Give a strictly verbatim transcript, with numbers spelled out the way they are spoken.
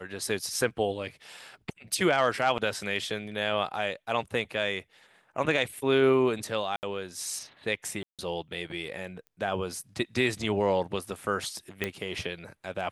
or just it's a simple like two hour travel destination. You know, I I don't think I I don't think I flew until I was six years old maybe, and that was D Disney World was the first vacation at that